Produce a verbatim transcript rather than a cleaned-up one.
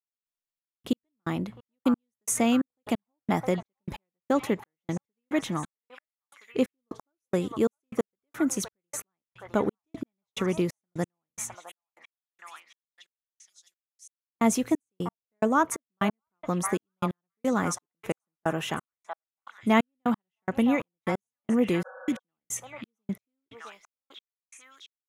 Keep in mind, you can use the same click and hold method to compare the filtered version to the original. If you look closely, you'll see that the difference is pretty slight, but we did manage to reduce some of the noise. As you can see, there are lots of minor problems that you may not have realized you can fix in Photoshop. Now you know how to sharpen your images and reduce image noise using two